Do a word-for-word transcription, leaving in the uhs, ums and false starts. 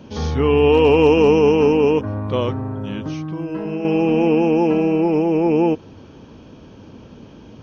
Все так ничтожно.